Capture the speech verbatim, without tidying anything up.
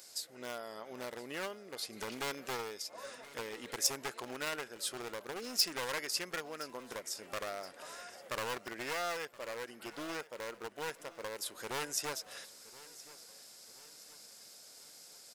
Una, una reunión, los intendentes eh, y presidentes comunales del sur de la provincia, y la verdad que siempre es bueno encontrarse para, para ver prioridades, para ver inquietudes, para ver propuestas, para ver sugerencias.